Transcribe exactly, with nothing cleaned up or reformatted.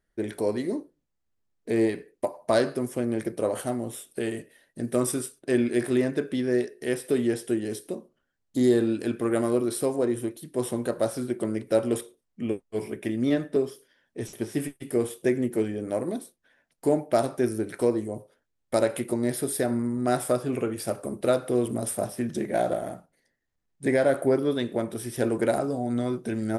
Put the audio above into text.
del código. eh, Pa- Python fue en el que trabajamos. eh, entonces, el, el cliente pide esto y esto y esto, y el, el programador de software y su equipo son capaces de conectar los, los requerimientos específicos, técnicos y de normas con partes del código, para que con eso sea más fácil revisar contratos, más fácil llegar a, llegar a acuerdos en cuanto a si se ha logrado o no determinado